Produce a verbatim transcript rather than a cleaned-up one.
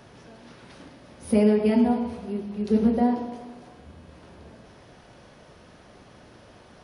Say it again, though. You, you good with that?